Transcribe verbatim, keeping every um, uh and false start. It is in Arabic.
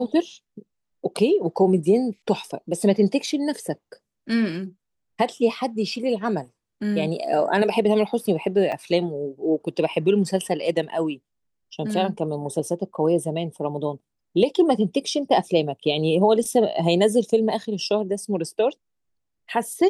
شاطر، اوكي، وكوميديان تحفه، بس ما تنتجش لنفسك. امم هات لي حد يشيل العمل. امم يعني آه، انا بحب تامر حسني وبحب افلامه، و- وكنت بحب له مسلسل ادم قوي، عشان فعلا امم كان من المسلسلات القويه زمان في رمضان. لكن ما تنتجش انت افلامك. يعني هو لسه هينزل فيلم اخر الشهر ده اسمه ريستارت. حسيت